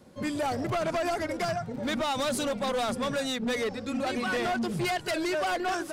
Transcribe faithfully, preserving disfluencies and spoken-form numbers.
billahi mi ba dafa yàgg di nga mi ba mooy sunu paroisse moom la ñuy bégee di dund ak di dee notre fierté mi ba non